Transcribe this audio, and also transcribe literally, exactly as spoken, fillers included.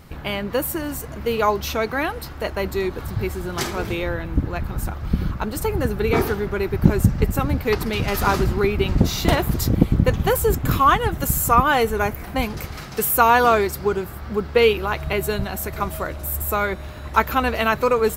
And this is the old showground that they do bits and pieces in, like clavier and all that kind of stuff. I'm just taking this video for everybody because it's something occurred to me as I was reading Shift that this is kind of the size that I think the silos would have would be, like as in a circumference. So I kind of, and I thought it was